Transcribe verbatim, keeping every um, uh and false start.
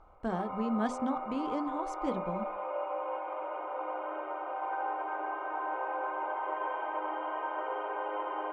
but we must not be inhospitable.